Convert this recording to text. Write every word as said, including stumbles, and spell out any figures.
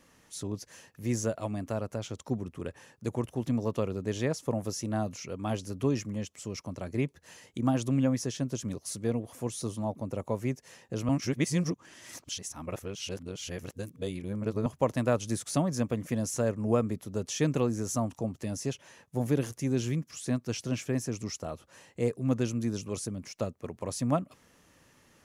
de Saúde visa aumentar a taxa de cobertura. De acordo com o último relatório da D G S, foram vacinados mais de dois milhões de pessoas contra a gripe e mais de um milhão e seiscentos mil receberam o reforço sazonal contra a Covid. As mãos um repórter em dados de execução e desempenho financeiro no âmbito da descentralização de competências vão ver retidas vinte por cento das transferências do Estado. É uma das medidas do Orçamento do Estado para o próximo ano.